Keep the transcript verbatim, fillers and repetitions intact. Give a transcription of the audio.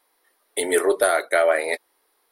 y mi ruta acaba en